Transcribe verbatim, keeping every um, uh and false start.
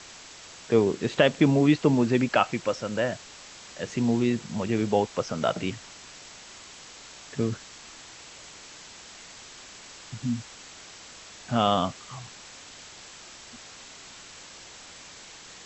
तो इस टाइप की मूवीज तो मुझे भी काफी पसंद है। ऐसी मूवीज मुझे भी बहुत पसंद आती है। तो हम्म, हाँ